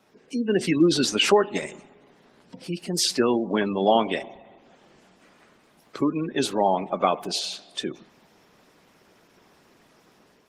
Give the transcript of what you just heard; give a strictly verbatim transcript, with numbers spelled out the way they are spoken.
even if he loses the short game, he can still win the long game. Putin is wrong about this too.